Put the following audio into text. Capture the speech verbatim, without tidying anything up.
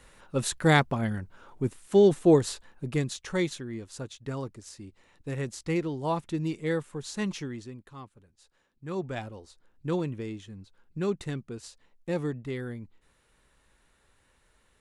of scrap iron with full force against tracery of such delicacy that had stayed aloft in the air for centuries in confidence. No battles, no invasions, no tempests ever daring